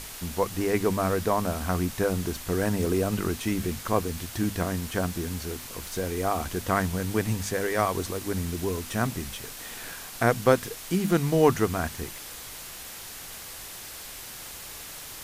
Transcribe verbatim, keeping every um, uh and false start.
And what Diego Maradona, how he turned this perennially underachieving club into two-time champions of, of Serie A at a time when winning Serie A was like winning the World Championship. Uh, but even more dramatic,